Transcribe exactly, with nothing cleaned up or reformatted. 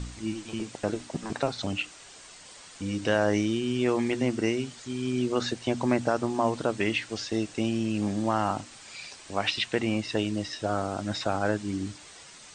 e telecomunicações. E daí eu me lembrei que você tinha comentado uma outra vez que você tem uma vasta experiência aí nessa, nessa área de